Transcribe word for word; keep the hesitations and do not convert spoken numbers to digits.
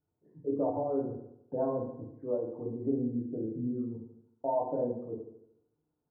it's a hard balance to strike when you're getting used to this new offense with